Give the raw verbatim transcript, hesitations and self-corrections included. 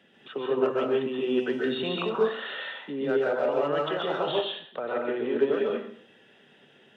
sobre las veinte y veinticinco y acabar la noche para que vibre hoy.